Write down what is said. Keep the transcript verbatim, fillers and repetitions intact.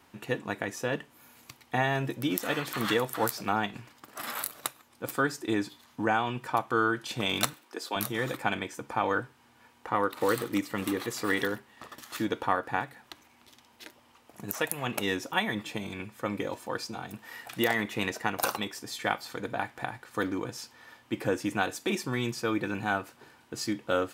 kit, like I said. And these items from Gale Force nine. The first is round copper chain, this one here, that kind of makes the power power cord that leads from the Eviscerator to the power pack. And the second one is iron chain from Gale Force nine. The iron chain is kind of what makes the straps for the backpack for Lewis, because he's not a space marine, so he doesn't have the suit of